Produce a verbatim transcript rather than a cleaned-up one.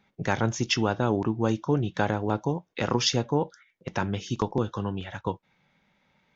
Garrantzitsua da Uruguaiko, Nikaraguako, Errusiako eta Mexikoko ekonomiarako.